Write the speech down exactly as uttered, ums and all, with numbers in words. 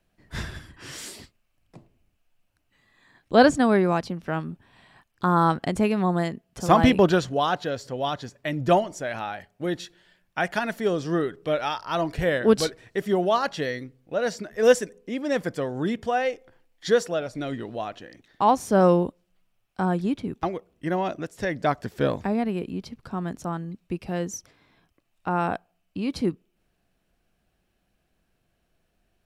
Let us know where you're watching from. Um, and take a moment to Some like, people just watch us to watch us and don't say hi, which I kind of feel is rude, but I, I don't care. Which, but if you're watching, let us know. Listen, even if it's a replay, just let us know you're watching. Also, uh, YouTube. I'm, you know what? Let's take Doctor Phil. I got to get YouTube comments on because uh, YouTube